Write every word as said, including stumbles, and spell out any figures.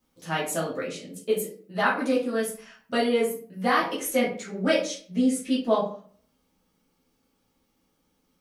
Tide celebrations. It's that ridiculous, but it is that extent to which these people